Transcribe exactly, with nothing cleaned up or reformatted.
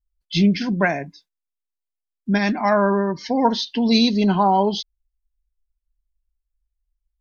gingerbread. Men are forced to live in house